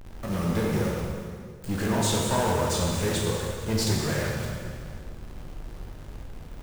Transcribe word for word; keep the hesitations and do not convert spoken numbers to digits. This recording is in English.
Unknown Video. You can also follow us on Facebook, Instagram,